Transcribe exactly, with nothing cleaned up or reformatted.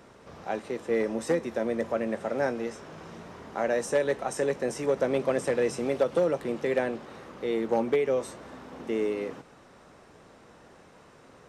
al jefe Musetti, también de Juan N. Fernández. Agradecerle, hacerle extensivo también con ese agradecimiento a todos los que integran eh, bomberos de...